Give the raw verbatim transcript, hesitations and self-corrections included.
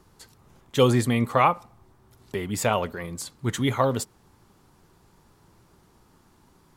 Josie's main crop, baby salad greens, which we harvest